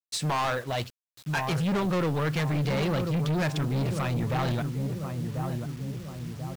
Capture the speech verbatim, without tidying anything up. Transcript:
smart, like, smart. If you don't go to work every day, like, you do have to redefine your value.